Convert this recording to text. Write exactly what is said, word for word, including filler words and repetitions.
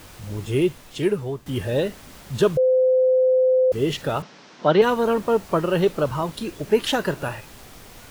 मुझे चिढ़ होती है जब देश का पर्यावरण पर पड़ रहे प्रभाव की उपेक्षा करता है।